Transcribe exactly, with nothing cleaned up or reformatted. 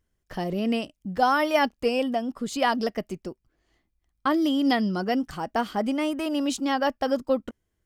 ಖರೇನೆ ಗಾಳ್ಯಾಗ್ ತೇಲ್ದಂಗ್ ಖುಷಿ ಆಗ್ಲಕತ್ತಿತ್ತು ಅಲ್ಲಿ ನನ್ ಮಗನ್ ಖಾತಾ ಹದಿನೈದೇ ನಿಮಿಷ್ನ್ಯಾಗ ತಗದ್ಕೊಟ್ರು.